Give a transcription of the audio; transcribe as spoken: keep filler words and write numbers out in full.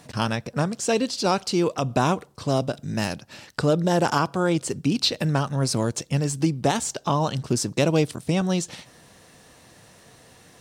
Connick, and I'm excited to talk to you about Club Med. Club Med operates beach and mountain resorts and is the best all-inclusive getaway for families